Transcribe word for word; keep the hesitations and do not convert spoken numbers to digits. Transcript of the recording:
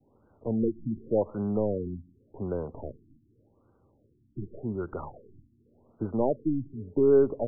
and make himself known to mankind. Is he your God? Is not these big